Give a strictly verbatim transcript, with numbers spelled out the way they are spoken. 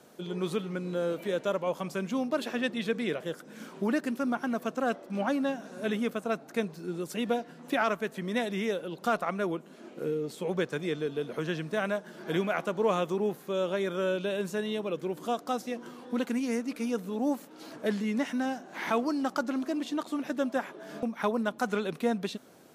النزول من فئة أربعة وخمسة نجوم برشا حاجات إيجابية الحقيقة، ولكن فما عندنا فترات معينة اللي هي فترات كانت صعيبة في عرفات في ميناء اللي هي القاطعة من أول الصعوبات هذه الحجاج نتاعنا اللي هم اعتبروها ظروف غير لا إنسانية ولا ظروف قاسية، ولكن هي هذيك هي الظروف اللي نحن حاولنا قدر الإمكان باش نقصوا من الحدة نتاعها، حاولنا قدر الإمكان باش